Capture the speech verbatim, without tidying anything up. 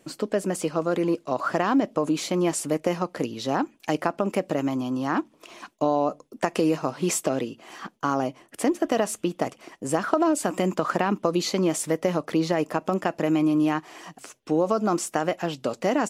vstupe sme si hovorili o chráme povýšenia Svätého Kríža, aj kaplnke premenenia, o takej jeho histórii. Ale chcem sa teraz spýtať, zachoval sa tento chrám povýšenia Svätého Kríža aj kaplnka premenenia v pôvodnom stave až doteraz?